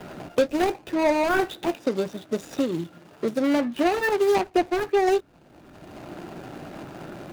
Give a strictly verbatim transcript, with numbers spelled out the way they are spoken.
It led to a large exodus of the sea, with the majority of the population